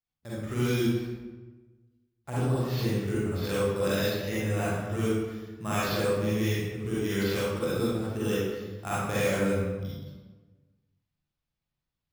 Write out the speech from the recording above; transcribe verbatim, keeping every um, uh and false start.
improve. I don't want to say improve myself, but it's kind of that improve myself, maybe improve yourself, but it doesn't have to be like, I'm better than